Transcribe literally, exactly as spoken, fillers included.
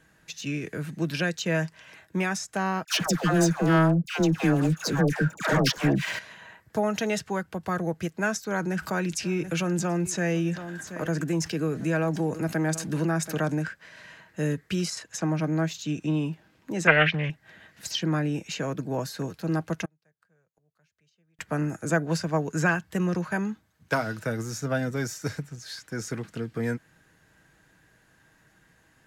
W budżecie miasta połączenie spółek poparło piętnastu radnych koalicji rządzącej oraz Gdyńskiego Dialogu, natomiast dwunastu radnych PiS, Samorządności i Niezależnej wstrzymali się od głosu. To na początek Łukasz Piesiewicz, pan zagłosował za tym ruchem? Tak, tak, zdecydowanie to jest, to jest ruch, który powinien